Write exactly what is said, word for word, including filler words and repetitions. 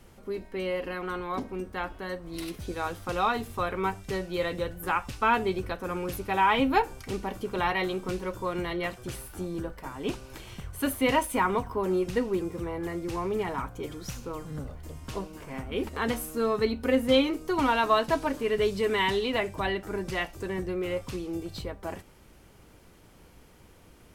Qui per una nuova puntata di Filo al Falò, il format di Radio Zappa dedicato alla musica live, in particolare all'incontro con gli artisti locali. Stasera siamo con i The Wingmen, gli uomini alati, è giusto? No. Ok, adesso ve li presento uno alla volta a partire dai Gemelli, dal quale progetto nel duemilaquindici è partito.